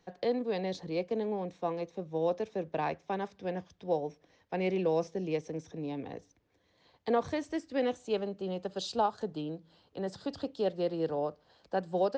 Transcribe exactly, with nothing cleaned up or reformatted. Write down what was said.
Inwoners rekeninge ontvang het vir waterverbruik vanaf twintig twaalf, wanneer die laaste lesings geneem is. In Augustus twintig sewentien het 'n verslag gedien en is goedgekeur deur die Raad dat water